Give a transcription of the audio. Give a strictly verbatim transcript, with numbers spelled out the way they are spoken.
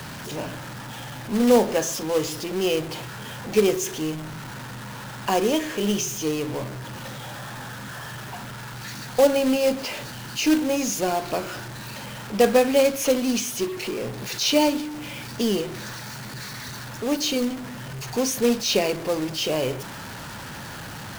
Много свойств имеет грецкий орех, листья его. Он имеет чудный запах. Добавляется листик в чай, и очень вкусный чай получает.